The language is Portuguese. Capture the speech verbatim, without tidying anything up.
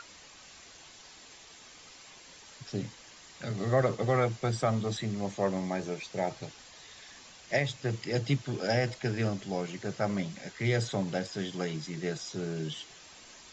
Sim. Agora, agora pensando assim de uma forma mais abstrata, esta é tipo a ética deontológica também, a criação dessas leis e desses